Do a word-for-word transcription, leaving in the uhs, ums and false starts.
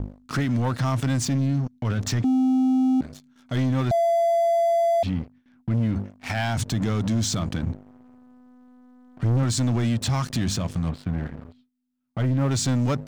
create more confidence in you, or to take or you notice when you have to go do something? Are you noticing the way you talk to yourself in those scenarios? Are you noticing what